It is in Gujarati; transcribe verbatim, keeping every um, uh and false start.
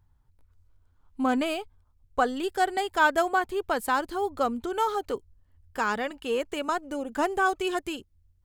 મને પલ્લીકરનઈ કાદવમાંથી પસાર થવું ગમતું નહોતું કારણ કે તેમાં દુર્ગંધ આવતી હતી.